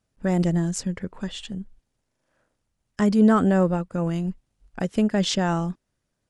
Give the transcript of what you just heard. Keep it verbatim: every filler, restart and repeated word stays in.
Randon answered her question. I do not know about going. I think I shall.